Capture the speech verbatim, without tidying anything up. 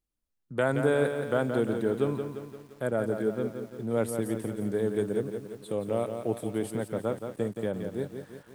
Ben de ben de öyle diyordum. Herhalde diyordum üniversiteyi bitirdiğimde evlenirim. Sonra otuz beşine kadar denk gelmedi.